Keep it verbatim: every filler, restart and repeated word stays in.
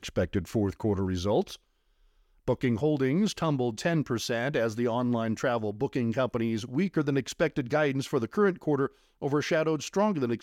expected fourth quarter results. Booking Holdings tumbled ten percent as the online travel booking company's weaker-than-expected guidance for the current quarter overshadowed stronger-than-expected